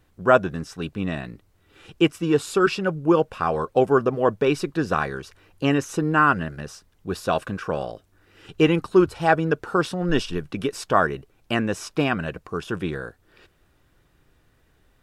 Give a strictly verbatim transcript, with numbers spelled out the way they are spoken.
rather than sleeping in. It's the assertion of willpower over the more basic desires and is synonymous with self-control. It includes having the personal initiative to get started and the stamina to persevere.